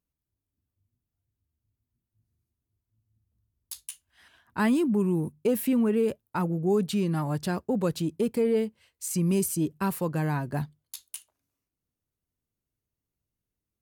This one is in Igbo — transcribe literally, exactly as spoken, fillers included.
Anyị gburu efi nwere agwụgwa ojii na ọcha ụbọchị ekeresimesi afọ gara aga.